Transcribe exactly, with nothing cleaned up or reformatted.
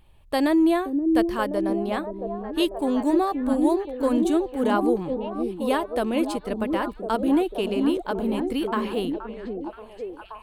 तनन्या तथा दनन्या ही कुंगुमा पूवुम कोंजूम पुरावुम या तमिळ चित्रपटात अभिनय केलेली अभिनेत्री आहे.